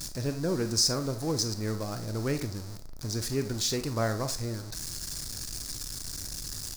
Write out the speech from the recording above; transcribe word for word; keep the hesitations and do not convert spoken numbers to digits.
and had noted the sound of voices nearby and awakened him, as if he had been shaken by a rough hand.